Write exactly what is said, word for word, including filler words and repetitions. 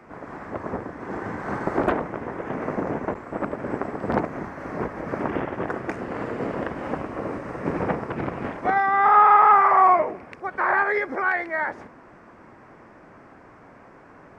What the hell are you playing at?